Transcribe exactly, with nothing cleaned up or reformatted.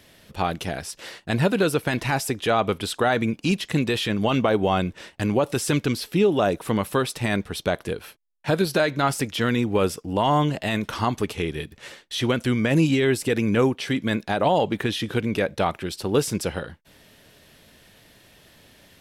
podcast. And Heather does a fantastic job of describing each condition one by one and what the symptoms feel like from a first-hand perspective. Heather's diagnostic journey was long and complicated. She went through many years getting no treatment at all because she couldn't get doctors to listen to her.